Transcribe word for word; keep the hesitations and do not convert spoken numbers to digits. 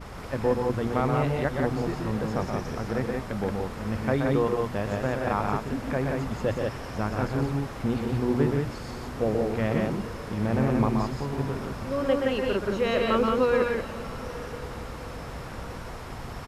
Ebot, zajímá mě, jak moc si Rondesantis a Greg Ebot nechají do té své práce týkající se zákazu knih mluvit spolkem jménem Mumsford. No nechají, protože Mumsford